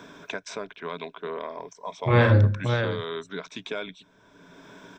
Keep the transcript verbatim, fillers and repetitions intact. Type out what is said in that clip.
quatre cinq, tu vois, donc euh, un, un format ouais, un peu plus ouais. euh, vertical qui